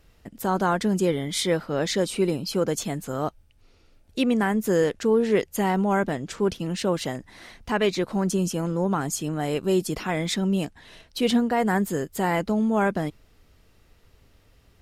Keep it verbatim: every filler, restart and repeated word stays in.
遭到政界人士和社区领袖的谴责。一名男子周日在墨尔本出庭受审，他被指控进行鲁莽行为，危及他人生命。据称，该男子在东墨尔本